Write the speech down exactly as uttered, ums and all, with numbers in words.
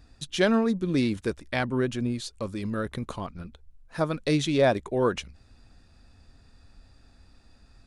It's generally believed that the Aborigines of the American continent have an Asiatic origin.